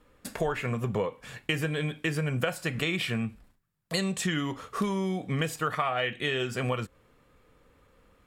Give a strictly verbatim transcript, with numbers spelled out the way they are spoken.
portion of the book is an is an investigation into who Mister Hyde is and what his